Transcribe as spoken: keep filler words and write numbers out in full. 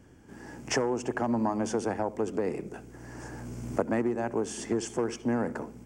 chose to come among us as a helpless babe. But maybe that was his first miracle.